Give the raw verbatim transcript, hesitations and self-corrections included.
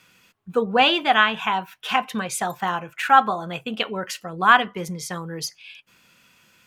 the way that I have kept myself out of trouble, and I think it works for a lot of business owners,